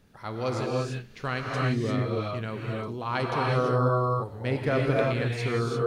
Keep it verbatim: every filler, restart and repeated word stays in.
I wasn't, I wasn't trying to, uh, you know, lie to her or make up an answer.